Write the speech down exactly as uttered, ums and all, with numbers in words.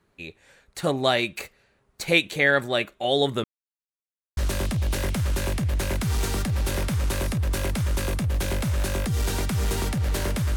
to like take care of like all of the